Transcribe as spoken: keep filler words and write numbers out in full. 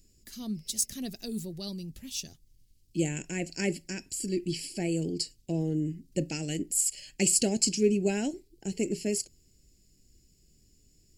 come just kind of overwhelming pressure. Yeah, I've I've absolutely failed on the balance. I started really well. I think the first